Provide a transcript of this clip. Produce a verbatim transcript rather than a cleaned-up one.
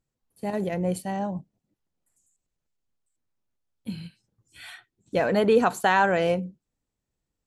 Sao dạo này sao? Dạo này đi học sao rồi em?